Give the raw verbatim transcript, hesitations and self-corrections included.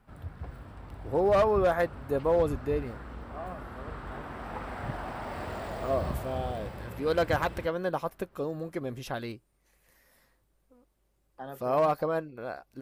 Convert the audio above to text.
وهو اول واحد بوظ الدنيا. اه ف بيقول لك حتى كمان اللي حاطط القانون ممكن ما يمشيش عليه، انا فهو كمان